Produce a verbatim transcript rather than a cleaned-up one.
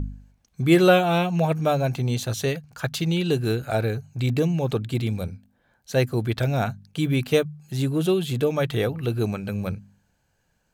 बिरलाआ महात्मा गांधीनि सासे खाथिनि लोगो आरो दिदोम मददगिरिमोन जायखौ बिथाङा गिबि खेब जिगुजौ जिद' मायथाइयाव लोगो मोनदोंमोन।